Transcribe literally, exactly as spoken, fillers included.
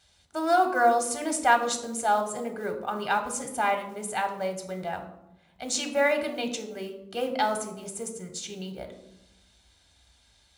The little girls soon established themselves in a group on the opposite side of Miss Adelaide's window, and she very good-naturedly gave Elsie the assistance she needed.